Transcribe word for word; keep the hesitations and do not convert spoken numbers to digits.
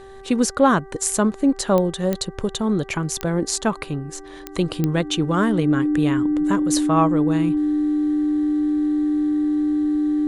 She was glad that something told her to put on the transparent stockings, thinking Reggie Wiley might be out, but that was far away.